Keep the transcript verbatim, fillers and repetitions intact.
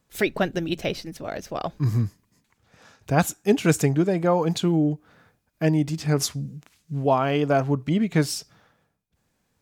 frequent the mutations were as well. Mm-hmm. That's interesting. Do they go into any details why that would be? Because